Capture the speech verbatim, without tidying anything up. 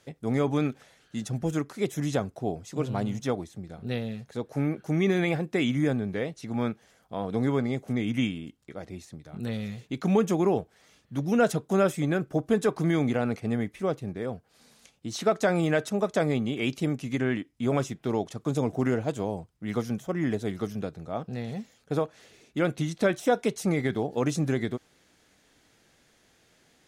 농협은 이 점포수를 크게 줄이지 않고 시골에서 음. 많이 유지하고 있습니다. 네. 그래서 국, 국민은행이 한때 일 위였는데 지금은 어, 농협은행이 국내 일 위가 돼 있습니다. 네. 이 근본적으로 누구나 접근할 수 있는 보편적 금융이라는 개념이 필요할 텐데요. 이 시각장애인이나 청각장애인이 에이티엠 기기를 이용할 수 있도록 접근성을 고려를 하죠. 읽어준 소리를 내서 읽어준다든가. 네. 그래서 이런 디지털 취약계층에게도 어르신들에게도